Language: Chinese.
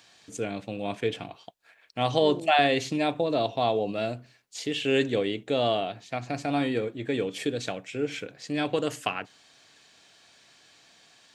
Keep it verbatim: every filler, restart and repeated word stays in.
自然风光非常好。然后在新加坡的话，我们其实有一个相相相当于有一个有趣的小知识，新加坡的法